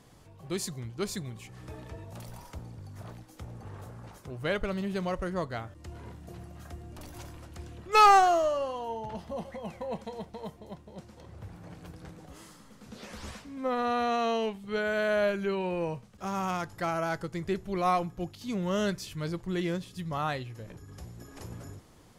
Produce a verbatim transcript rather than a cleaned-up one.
Dois segundos, dois segundos. O velho pelo menos demora pra jogar. Não! Não, velho. Ah, caraca, eu tentei pular um pouquinho antes, mas eu pulei antes demais, velho.